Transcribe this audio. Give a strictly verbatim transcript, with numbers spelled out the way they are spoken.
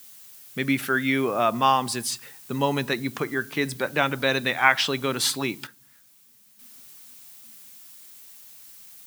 Maybe for you uh, moms, it's the moment that you put your kids down to bed and they actually go to sleep.